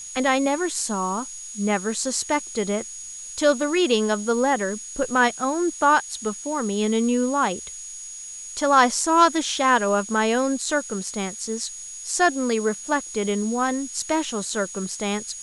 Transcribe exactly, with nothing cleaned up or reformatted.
and I never saw, never suspected it, till the reading of the letter put my own thoughts before me in a new light, till I saw the shadow of my own circumstances suddenly reflected in one special circumstance